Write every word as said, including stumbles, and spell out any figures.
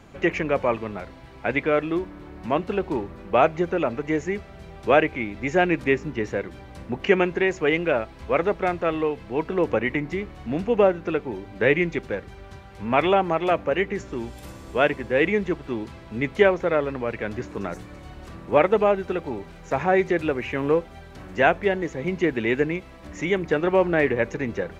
ప్రత్యక్షంగా పాల్గొన్నారు. అధికారులు, మంత్రులకు బాధ్యతలు అందజేసి వారికి దిశానిర్దేశం చేశారు. ముఖ్యమంత్రే స్వయంగా వరద ప్రాంతాల్లో బోటులో పర్యటించి ముంపు బాధితులకు ధైర్యం చెప్పారు. మరలా మరలా పర్యటిస్తూ వారికి ధైర్యం చెబుతూ నిత్యావసరాలను వారికి అందిస్తున్నారు. వరద బాధితులకు సహాయ చర్యల విషయంలో జాప్యాన్ని సహించేది లేదని సీఎం చంద్రబాబు నాయుడు హెచ్చరించారు.